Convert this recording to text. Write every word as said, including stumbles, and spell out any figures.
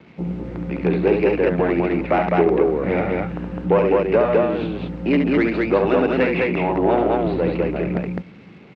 because they get their money back door. Yeah. But it does increase the limitation on loans they can make.